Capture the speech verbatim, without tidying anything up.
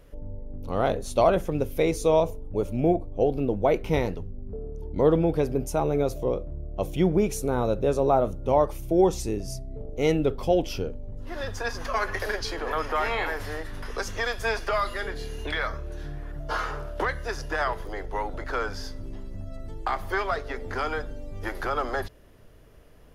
All right, started from the face-off with Mook holding the white candle. Murder Mook has been telling us for a few weeks now that there's a lot of dark forces in the culture. Get into this dark energy, though. No dark mm. energy. Let's get into this dark energy. Yeah. Break this down for me, bro, because I feel like you're gonna, you're gonna mention